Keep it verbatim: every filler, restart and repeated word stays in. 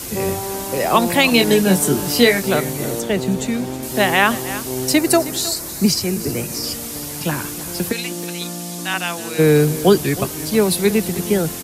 øh, omkring midnatstid, cirka klokken treogtyve tyve, der er T V to's Michelle Bellage klar. Selvfølgelig, fordi der er der jo øh, rød løber. De er jo selvfølgelig dedikeret